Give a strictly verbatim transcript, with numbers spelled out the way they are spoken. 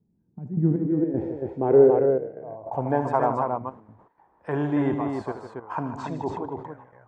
아직 유배교회 말을, 말을 건넨 사람은 엘리바스 한 친구뿐이에요.